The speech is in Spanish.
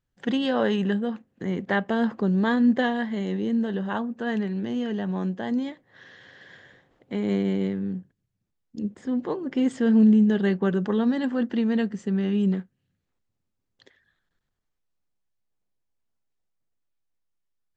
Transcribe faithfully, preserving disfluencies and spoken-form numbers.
Frío y los dos eh, tapados con mantas, eh, viendo los autos en el medio de la montaña. Em, Supongo que eso es un lindo recuerdo, por lo menos fue el primero que se me vino.